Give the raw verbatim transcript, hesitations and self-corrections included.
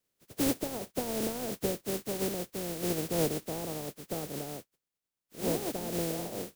Peace out, sayonara, bitches, but we don't see it leaving dirty, so I don't know what you're talking about. What that means.